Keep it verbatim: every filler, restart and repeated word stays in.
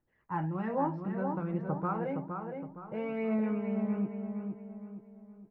a nuevos, entonces también está padre. Eh,